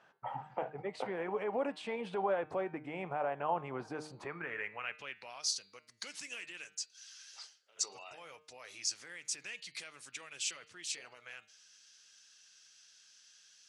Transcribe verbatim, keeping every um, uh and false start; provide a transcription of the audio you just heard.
It makes me. It, it would have changed the way I played the game had I known he was this intimidating when I played Boston. But good thing I didn't. That's a lie. Boy, oh boy, he's a very. Thank you, Kevin, for joining the show. I appreciate it, my man.